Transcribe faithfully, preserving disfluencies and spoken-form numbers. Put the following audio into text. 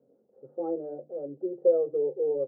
the finer um, details or, or